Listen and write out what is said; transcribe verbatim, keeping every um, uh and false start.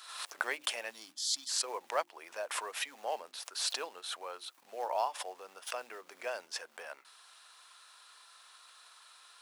The great Kennedy ceased so abruptly that for a few moments the stillness was more awful than the thunder of the guns had been.